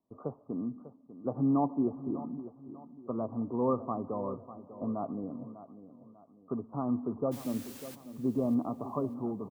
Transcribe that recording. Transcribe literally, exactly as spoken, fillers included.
the Christian, let him not be ashamed, but let him glorify God in that name. For it is time for judgment to begin at the household of